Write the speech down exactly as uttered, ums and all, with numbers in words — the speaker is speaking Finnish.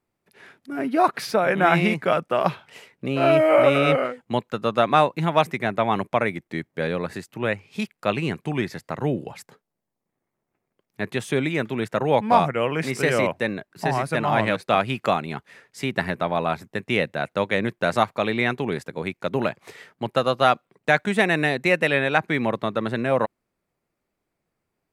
Mä en jaksa enää niin. hikata. Niin, niin. Mutta tota, mä oon ihan vastikään tavannut parikin tyyppiä, jolla siis tulee hikka liian tulisesta ruuasta. Että jos syö liian tulista ruokaa, niin se joo. sitten, se sitten se aiheuttaa hikan ja siitä he tavallaan sitten tietää, että okei, nyt tämä safka oli liian tulista, kun hikka tulee. Mutta tota, tämä kyseinen tieteellinen läpimurto on tämmöisen neuro